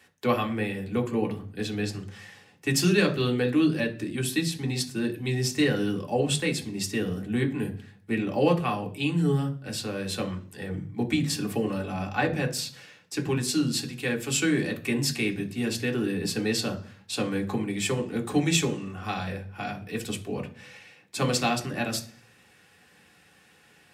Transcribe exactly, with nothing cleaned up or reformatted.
Det var ham med luklortet, sms'en. Det er tidligere blevet meldt ud, at Justitsministeriet og Statsministeriet løbende vil overdrage enheder, altså som øh, mobiltelefoner eller iPads, til politiet, så de kan forsøge at genskabe de her slettede sms'er, som øh, kommunikation, øh, kommissionen har, øh, har efterspurgt. Thomas Larsen, er der